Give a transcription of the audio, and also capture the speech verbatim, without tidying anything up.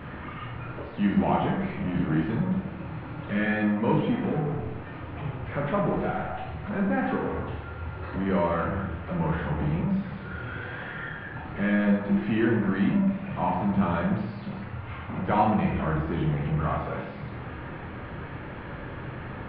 use logic, use reason, and most people have trouble with that. And it's natural. We are emotional beings, and fear and greed oftentimes dominate our decision-making process.